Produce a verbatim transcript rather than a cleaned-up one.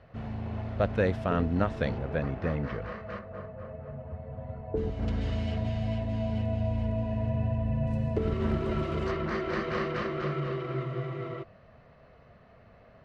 but they found nothing of any danger.